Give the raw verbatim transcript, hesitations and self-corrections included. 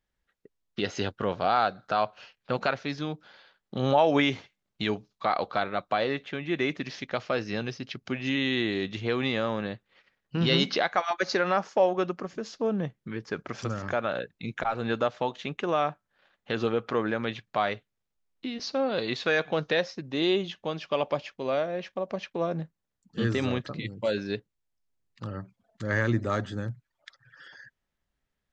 ia ser reprovado e tal. Então o cara fez um, um auê. E o, ca- o cara da pá, ele tinha o direito de ficar fazendo esse tipo de, de reunião, né? E aí Uhum. ti- acabava tirando a folga do professor, né? Em vez de ser o professor Não. ficar na- em casa no dia da folga, tinha que ir lá resolver problema de pai. E isso, isso aí acontece desde quando escola particular é escola particular, né? Não tem muito o que Exatamente. fazer. É, é a realidade, né?